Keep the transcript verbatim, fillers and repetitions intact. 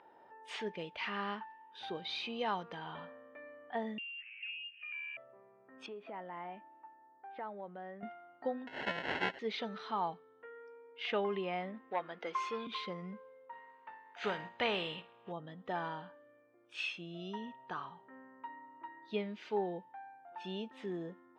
赐给他所需要的恩。接下来，让我们恭捧福字圣号，收敛我们的心神，准备我们的祈祷。因父及子